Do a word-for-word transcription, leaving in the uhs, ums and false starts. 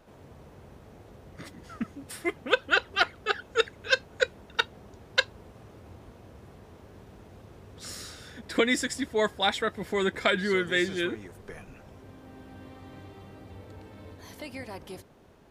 twenty sixty-four flashback before the Kaiju so invasion. This is where you've been. I figured I'd give